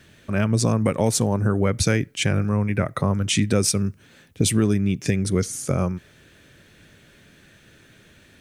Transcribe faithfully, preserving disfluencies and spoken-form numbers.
on Amazon, but also on her website, shannon moroney dot com. And she does some just really neat things with um,